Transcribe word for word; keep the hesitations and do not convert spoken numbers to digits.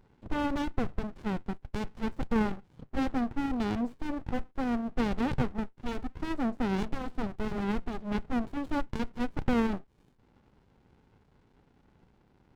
ถ้าไม่ตกเป็นข่าวกับแอปทัศน์โดยบางข้อนั้นซึ่งพบกันแต่ได้ออกมาเคลียร์ทุกข้อสงสัยโดยส่วนตัวแล้วแต่นักคนที่ชอบแอปทัศน์